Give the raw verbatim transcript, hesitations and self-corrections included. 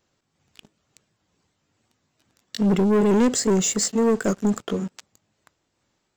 Григорий Лепс «Я счастливый как никто».